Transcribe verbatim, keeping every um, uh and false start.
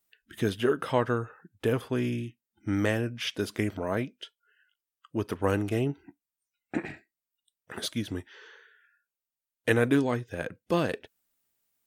Because Dirk Koetter definitely managed this game right with the run game. Excuse me. And I do like that. But